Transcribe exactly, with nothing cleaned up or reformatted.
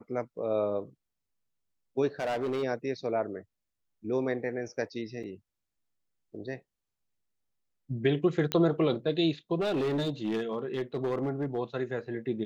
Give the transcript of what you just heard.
मतलब अ, कोई खराबी नहीं आती है सोलार में। लो मेंटेनेंस का चीज है ये, समझे। बिल्कुल, फिर तो मेरे को लगता है कि इसको ना लेना ही चाहिए। और एक तो गवर्नमेंट भी बहुत सारी फैसिलिटी दे